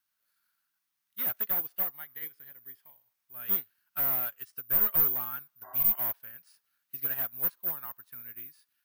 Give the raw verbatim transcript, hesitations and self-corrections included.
Yeah, I think I would start Mike Davis ahead of Breece Hall. Like, hmm. uh, it's the better O-line, the better offense. He's going to have more scoring opportunities.